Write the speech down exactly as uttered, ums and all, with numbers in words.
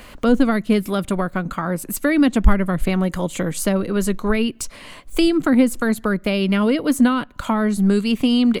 Both of our kids love to work on cars. It's very much a part of our family culture. So it was a great theme for his first birthday. Now, it was not Cars movie themed.